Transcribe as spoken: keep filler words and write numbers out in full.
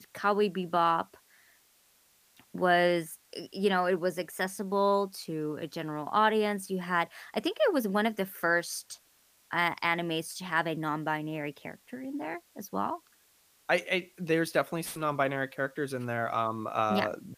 Cowboy Bebop was, y you know, it was accessible to a general audience. You had I think it was one of the first, uh, animes to have a non-binary character in there as well. I I there's definitely some non-binary characters in there, um, Yeah. uh